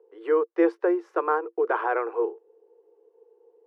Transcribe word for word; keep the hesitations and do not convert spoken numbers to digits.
यो त्यस्तै समान उदाहरण हो।